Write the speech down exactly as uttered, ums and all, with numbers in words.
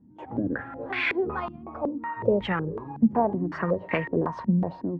better. My uncle. Dear John, it's hard to have so much faith in us when they're so